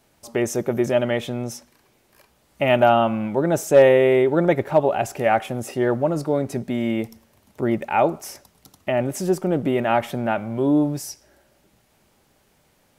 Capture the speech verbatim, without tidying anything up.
basic of these animations. And um, we're gonna say, we're gonna make a couple S K actions here. One is going to be breathe out. And this is just gonna be an action that moves